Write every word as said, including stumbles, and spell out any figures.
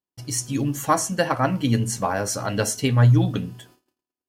ist die umfassende Herangehensweise an das Thema Jugend.